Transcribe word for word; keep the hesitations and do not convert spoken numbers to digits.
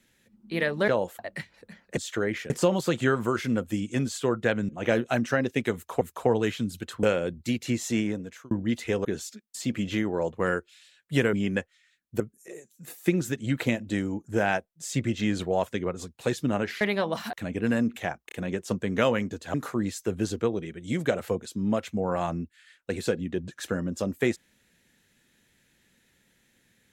you know, learn. Illustration. It's almost like your version of the in-store dem. Like I, I'm trying to think of, co- of correlations between the D T C and the true retailer C P G world, where, you know, I mean, the things that you can't do that C P Gs will often think about is like placement on a shirt. A lot. Can I get an end cap? Can I get something going to t- increase the visibility? But you've got to focus much more on, like you said, you did experiments on Facebook.